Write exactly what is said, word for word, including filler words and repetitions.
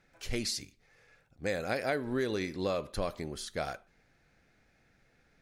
Casey. Man, I, I really love talking with Scott.